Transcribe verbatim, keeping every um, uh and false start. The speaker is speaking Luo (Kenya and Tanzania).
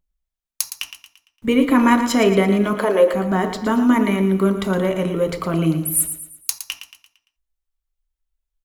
Birika mar chai dani nokalo e kabat bang' mane en gontore e lwet Collins.